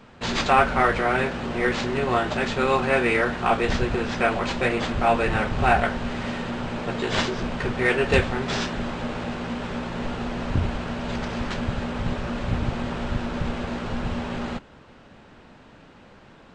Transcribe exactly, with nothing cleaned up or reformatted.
stock hard drive. Here's the new one. It's actually a little heavier, obviously, because it's got more space and probably another platter. But just to compare the difference.